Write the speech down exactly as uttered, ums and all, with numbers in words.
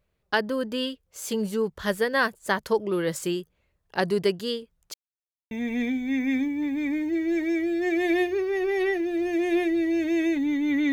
ꯑꯗꯨꯗꯤ ꯁꯤꯡꯖꯨ ꯐꯖꯅ ꯆꯥꯊꯣꯛꯂꯨꯔꯁꯤ, ꯑꯗꯨꯗꯒꯤ